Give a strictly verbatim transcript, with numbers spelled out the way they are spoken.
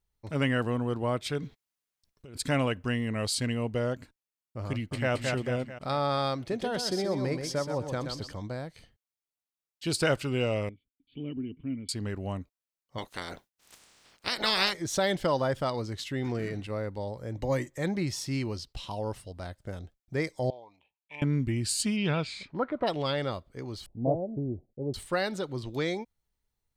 I think everyone would watch it. But it's kind of like bringing Arsenio back. Uh-huh. Could you Could capture you that? that? Um, didn't Arsenio make, make several attempts, attempts to come back? Just after the uh, Celebrity Apprentice, he made one. Okay. I, no, I, Seinfeld I thought was extremely enjoyable. And boy, N B C was powerful back then. They owned N B C us. Look at that lineup. It was Friends. It was Friends. It was Wing.